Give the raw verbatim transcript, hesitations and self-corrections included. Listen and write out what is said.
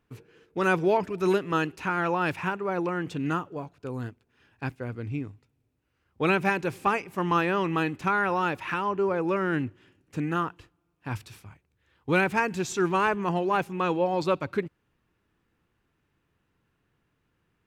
When I've walked with a limp my entire life, how do I learn to not walk with a limp after I've been healed? When I've had to fight for my own my entire life, how do I learn to not have to fight? When I've had to survive my whole life with my walls up, I couldn't